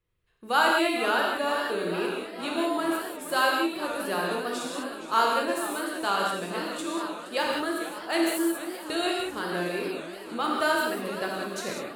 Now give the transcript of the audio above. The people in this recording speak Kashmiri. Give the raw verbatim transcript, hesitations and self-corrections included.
واریاہ یادگار تعمیٖر یِمَو منٛز ساروِی کھۄتہٕ زِیٛادٕ مشہوٗر آگراہَس منٛز تاج محل چھُ یَتھ منٛز أمۍ سٕنٛز ٹٲٹھ خانٛدارِنۍ ممتاز محل دفن چھےٚ۔